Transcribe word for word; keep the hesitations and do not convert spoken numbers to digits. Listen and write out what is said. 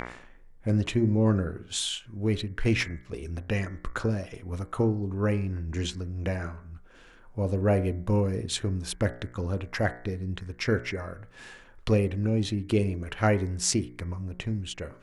and the two mourners waited patiently in the damp clay with a cold rain drizzling down, while the ragged boys whom the spectacle had attracted into the churchyard played a noisy game at hide-and-seek among the tombstones.